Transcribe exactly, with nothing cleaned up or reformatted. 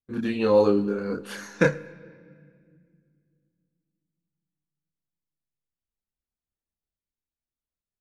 Bir dünya olabilir, evet.